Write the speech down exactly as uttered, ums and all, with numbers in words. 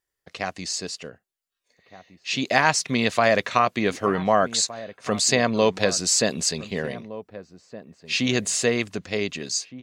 Kathy's sister. She asked me if I had a copy of her remarks from Sam Lopez's sentencing hearing. She had saved the pages.